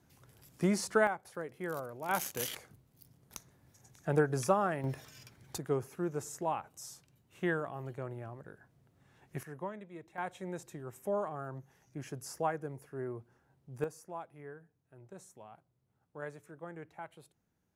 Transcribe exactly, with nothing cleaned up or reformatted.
These straps right here are elastic, and they're designed to go through the slots here on the goniometer. If you're going to be attaching this to your forearm, you should slide them through this slot here and this slot, whereas if you're going to attach this